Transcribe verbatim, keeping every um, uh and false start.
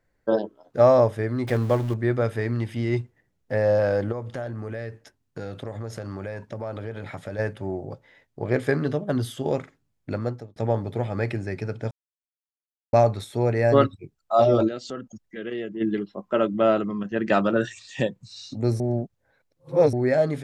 فاهم. اه فاهمني، كان برضو بيبقى فاهمني فيه ايه، آه اللي هو بتاع المولات. آه تروح مثلا مولات طبعا غير الحفلات و... وغير فاهمني طبعا الصور. لما انت طبعا بتروح اماكن زي كده بتاخد بعض الصور صور. يعني. ايوه، اه اللي هي الصور التذكاريه دي اللي بتفكرك بقى لما ترجع بلدك تاني. بالظبط. ويعني